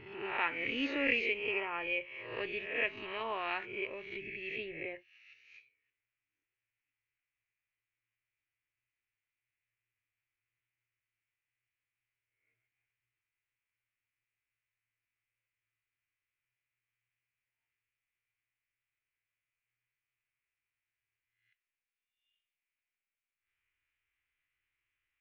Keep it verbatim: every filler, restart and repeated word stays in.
hanno riso, riso integrale o addirittura quinoa o altri tipi di fibre.